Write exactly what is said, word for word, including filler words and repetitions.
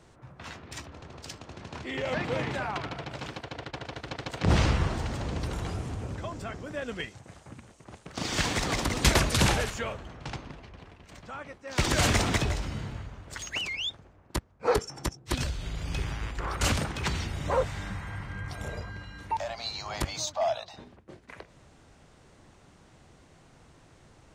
E M P down. Contact with enemy. Headshot. Target down. Enemy U A V spotted.